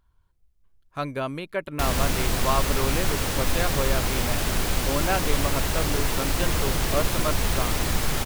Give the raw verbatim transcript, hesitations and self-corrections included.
ਹੰਗਾਮੀ ਘਟਨਾਵਾਂ ਦੇ ਵਾਵਰੋਲੇ ਵਿੱਚ ਫਸਿਆ ਹੋਇਆ ਵੀ ਮੈਂ ਉਹਨਾਂ ਦੇ ਮਹੱਤਵ ਨੂੰ ਸਮਝਣ ਤੋਂ ਅਸਮਰਥ ਸਾਂ.